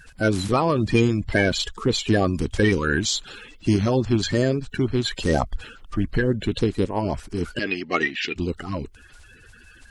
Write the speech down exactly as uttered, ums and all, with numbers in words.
As Valentine passed Christian the tailor's, he held his hand to his cap, prepared to take it off if anybody should look out.